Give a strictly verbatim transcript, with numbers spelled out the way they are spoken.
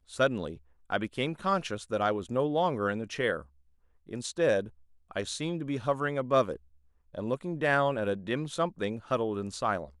Suddenly, I became conscious that I was no longer in the chair. Instead, I seemed to be hovering above it, and looking down at a dim something huddled in silence.